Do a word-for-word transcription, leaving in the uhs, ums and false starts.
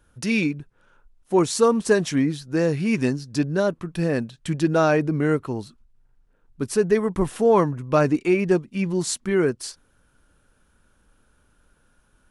Indeed, for some centuries the heathens did not pretend to deny the miracles, but said they were performed by the aid of evil spirits.